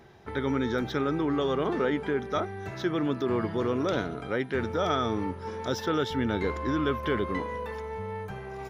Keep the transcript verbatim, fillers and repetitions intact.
கட்டகம்பெனி ஜங்ஷன்லேருந்து உள்ளே வரும், ரைட் எடுத்தால் ஸ்ரீபெரும்புத்தூர் ரோடு போகிறோம்ல, ரைட் எடுத்தால் அஷ்டலட்சுமி நகர், இது லெஃப்ட் எடுக்கணும்.